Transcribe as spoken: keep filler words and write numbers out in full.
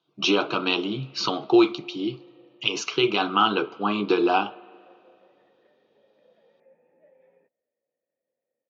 Giacomelli, son coéquipier, inscrit également le point de la